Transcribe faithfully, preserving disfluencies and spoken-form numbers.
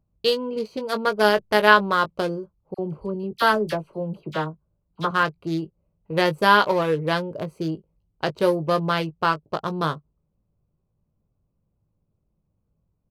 ꯏꯪ ꯂꯤꯁꯤꯡ ꯑꯃꯒ ꯇꯔꯥꯃꯥꯄꯜ ꯍꯨꯝꯐꯨꯅꯤꯄꯥꯜꯗ ꯐꯣꯡꯈꯤꯕ ꯃꯍꯥꯛꯀꯤ ꯔꯥꯖꯥ ꯑꯧꯔ ꯔꯪꯛ ꯑꯁꯤ ꯑꯆꯧꯕ ꯃꯥꯏꯄꯥꯛꯄ ꯑꯃ